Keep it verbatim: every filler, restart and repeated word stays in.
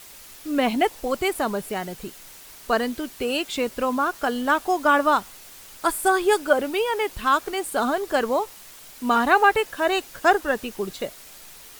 મહેનત પોતે સમસ્યા નથી, પરંતુ તે ક્ષેત્રોમાં કલાકો ગાળવા, અસહ્ય ગરમી અને થાકને સહન કરવો મારા માટે ખરેખર પ્રતિકૂળ છે.